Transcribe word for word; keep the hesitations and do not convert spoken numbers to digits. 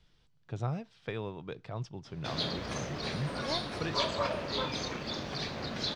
Because I feel a little bit accountable to him now. Yeah. But it's...